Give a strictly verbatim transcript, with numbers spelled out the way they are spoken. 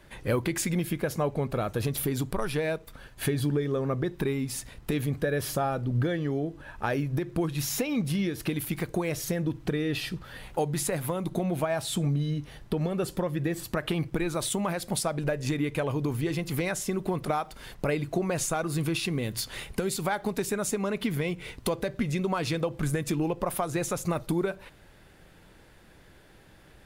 É, o que, que significa assinar o contrato? A gente fez o projeto, fez o leilão na B três, teve interessado, ganhou. Aí depois de cem dias que ele fica conhecendo o trecho, observando como vai assumir, tomando as providências para que a empresa assuma a responsabilidade de gerir aquela rodovia, a gente vem e assina o contrato para ele começar os investimentos. Então isso vai acontecer na semana que vem. Estou até pedindo uma agenda ao presidente Lula para fazer essa assinatura